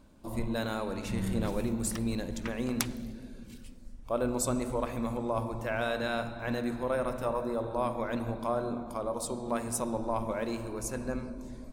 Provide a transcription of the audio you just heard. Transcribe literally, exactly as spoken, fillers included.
اغفر لنا ولشيخنا وللمسلمين أجمعين. قال المصنف رحمه الله تعالى: عن أبي هريرة رضي الله عنه قال: قال رسول الله صلى الله عليه وسلم: